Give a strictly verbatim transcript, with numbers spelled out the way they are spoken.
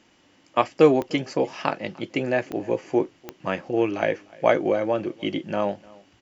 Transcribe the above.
after working so hard and eating leftover food my whole life why would I want to eat IT now